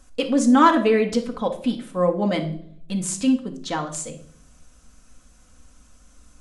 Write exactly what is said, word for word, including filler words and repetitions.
It was not a very difficult feat for a woman instinct with jealousy.